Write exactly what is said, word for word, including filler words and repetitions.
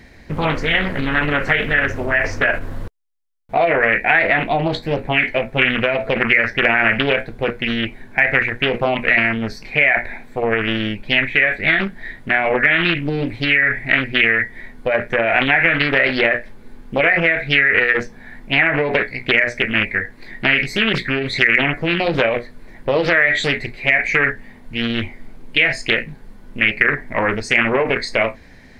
components in, and then I'm going to tighten that as the last step. Alright, I am almost to the point of putting the valve cover gasket on. I do have to put the high pressure fuel pump and this cap for the camshaft in. Now we're going to need lube here and here, but uh, I'm not going to do that yet. What I have here is anaerobic gasket maker. Now you can see these grooves here. You want to clean those out. Those are actually to capture the gasket maker, or this anaerobic stuff.